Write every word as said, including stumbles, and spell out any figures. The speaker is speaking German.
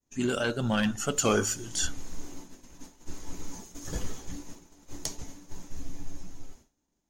Spiele allgemein verteufelt.